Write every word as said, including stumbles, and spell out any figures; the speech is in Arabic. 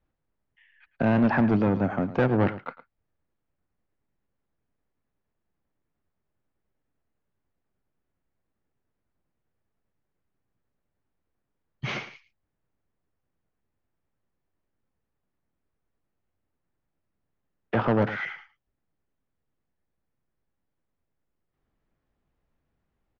انا الحمد لله والله يا محمد، إنت إيه اخبارك؟ يا خبر.